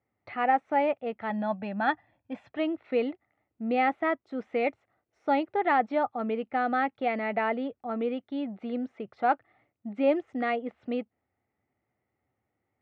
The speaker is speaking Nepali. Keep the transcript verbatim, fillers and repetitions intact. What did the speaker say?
अठार सय एकानब्बेमा स्प्रिङफिल्ड, म्यासाचुसेट्स, संयुक्त राज्य अमेरिकामा क्यानाडाली अमेरिकी जिम शिक्षक जेम्स नाइस्मिथ